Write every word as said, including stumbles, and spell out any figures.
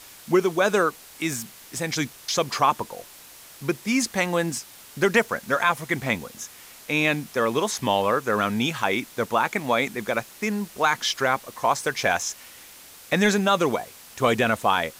where the weather is essentially subtropical. But these penguins, they're different. They're African penguins. And they're a little smaller. They're around knee height. They're black and white. They've got a thin black strap across their chests. And there's another way to identify